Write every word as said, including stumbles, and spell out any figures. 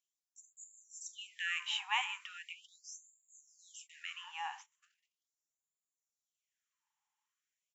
Uh, she went into a divorce for many years.